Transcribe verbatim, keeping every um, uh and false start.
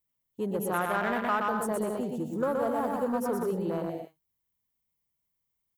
இந்த சாதாரண காட்டன் சேலைக்கு இவ்ளோ விலை அதிகமா சொல்றீங்களே?